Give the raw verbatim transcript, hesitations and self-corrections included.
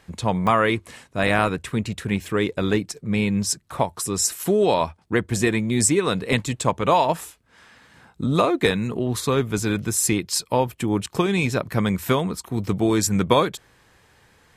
and Tom Murray. They are the twenty twenty-three Elite Men's Coxless Four, representing New Zealand. And to top it off, Logan also visited the set of George Clooney's upcoming film. It's called The Boys in the Boat.